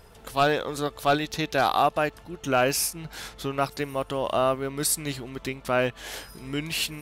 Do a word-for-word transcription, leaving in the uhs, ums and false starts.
Quali unsere Qualität der Arbeit gut leisten, so nach dem Motto, äh, wir müssen nicht unbedingt, weil München